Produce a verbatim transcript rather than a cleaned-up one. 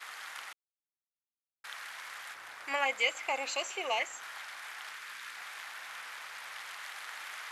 молодец хорошо слилась